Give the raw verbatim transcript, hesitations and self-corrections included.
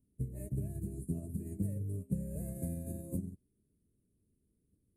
É grande o sofrimento meu.